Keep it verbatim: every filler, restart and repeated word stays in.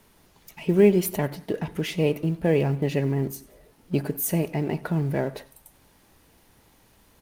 I really started to appreciate imperial measurements. You could say I'm a convert.